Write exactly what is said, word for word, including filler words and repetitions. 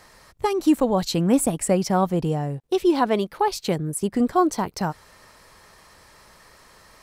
Thank you for watching this X eight R video. If you have any questions, you can contact us.